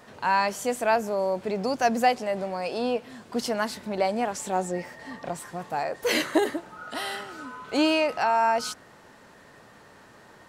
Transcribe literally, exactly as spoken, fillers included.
Все сразу придут, обязательно, я думаю, и куча наших миллионеров сразу их расхватает. И